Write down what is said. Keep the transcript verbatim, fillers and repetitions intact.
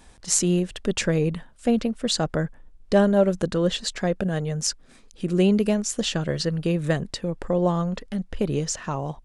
Deceived, betrayed, fainting for supper, done out of the delicious tripe and onions, he leaned against the shutters and gave vent to a prolonged and piteous howl.